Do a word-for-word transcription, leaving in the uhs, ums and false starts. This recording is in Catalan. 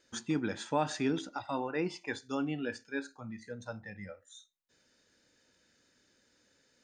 combustibles fòssils afavoreix que es donin les tres condicions anteriors.